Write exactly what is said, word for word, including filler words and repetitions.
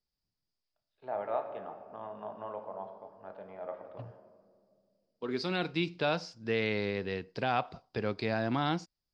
La verdad que no, no, no, no lo conozco, no he tenido la fortuna. Porque son artistas de, de trap, pero que además